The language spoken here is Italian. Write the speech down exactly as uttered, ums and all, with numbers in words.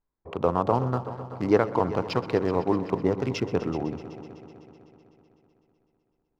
da una donna che gli racconta ciò che aveva voluto Beatrice per lui.